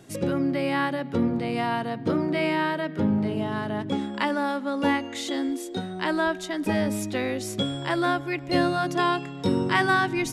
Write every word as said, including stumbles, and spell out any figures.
Boom de yada, boom de yada, boom de yada, boom de yada. I love elections, I love transistors, I love weird pillow talk, I love your